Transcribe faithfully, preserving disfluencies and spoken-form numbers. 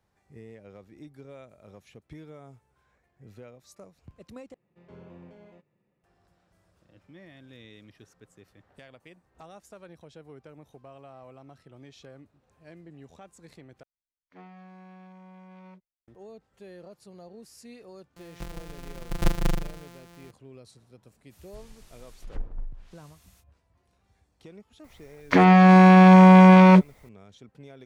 הרב איגרא, הרב שפירא והרב סתיו. את מי היית? את מי? אין לי מישהו ספציפי. יאיר לפיד? הרב סתיו אני חושב הוא יותר מחובר לעולם החילוני שהם במיוחד צריכים את ה... או את רצון הרוסי או את שמואל אליהו. שניהם לדעתי יכלו לעשות את התפקיד טוב. הרב סתיו. למה? כי אני חושב שזה נכונה של פנייה